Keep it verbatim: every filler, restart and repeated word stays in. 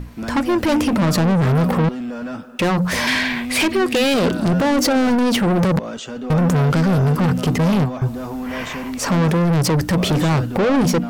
터긴 팬티 버전이 많이 고르죠. 새벽에 이 버전이 조금 더 무언가가 있는 것 같기도 해요. 서울은 어제부터 비가 왔고 이제